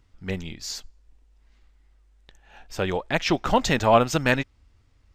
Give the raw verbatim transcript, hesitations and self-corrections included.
menus. So your actual content items are managed